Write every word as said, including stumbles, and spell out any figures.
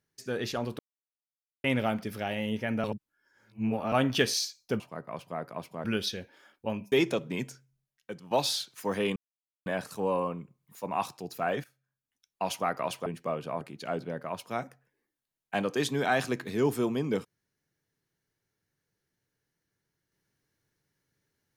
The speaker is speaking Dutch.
dan is je antwoord geen ruimte vrij en je gaat daarop randjes te afspraken, afspraken, afspraken blussen. Want ik weet dat niet. Het was voorheen echt gewoon van acht tot vijf. Afspraken, afspraken, lunchpauze, als ik iets uitwerken, afspraak. En dat is nu eigenlijk heel veel minder.